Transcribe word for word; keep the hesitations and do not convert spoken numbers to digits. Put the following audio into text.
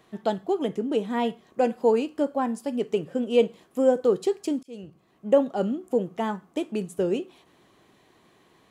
Toàn quốc lần thứ mười hai, Đoàn khối Cơ quan Doanh nghiệp tỉnh Hưng Yên vừa tổ chức chương trình Đông ấm vùng cao Tết biên giới